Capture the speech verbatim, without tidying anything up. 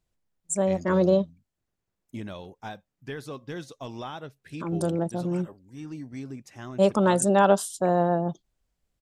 ازيك And عامل ايه؟ um, you know, I there's a there's a lot of الحمد people, لله there's a lot تمام. of really, really ايه talented كنا عايزين artists. نعرف آه،